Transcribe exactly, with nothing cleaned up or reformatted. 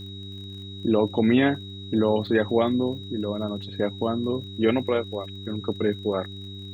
Y luego comía, y luego seguía jugando, y luego en la noche seguía jugando. Yo no podía jugar, yo nunca podía jugar.